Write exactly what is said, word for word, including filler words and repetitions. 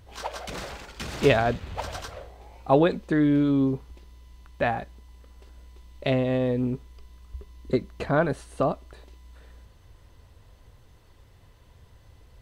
yeah, I, I went through that, and it kind of sucked.